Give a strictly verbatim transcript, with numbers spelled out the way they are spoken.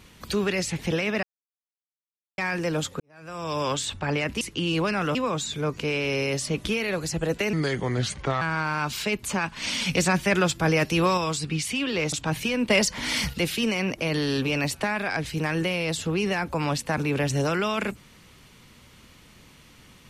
octubre se celebra de los cuidados paliativos y bueno, los lo que se quiere, lo que se pretende con esta fecha es hacer los paliativos visibles. Los pacientes definen el bienestar al final de su vida como estar libres de dolor,